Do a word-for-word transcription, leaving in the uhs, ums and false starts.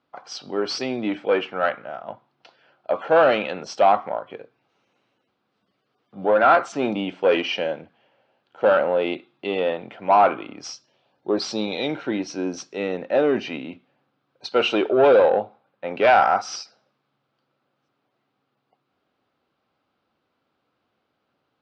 We're seeing deflation right now occurring in the stock market. We're not seeing deflation currently in commodities. We're seeing increases in energy, especially oil and gas.